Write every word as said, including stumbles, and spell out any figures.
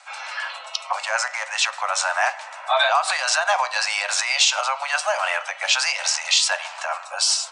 Hogyha ez a kérdés, akkor a zene. De az, hogy a zene vagy az érzés, az amúgy az nagyon érdekes. Az érzés szerintem. Ez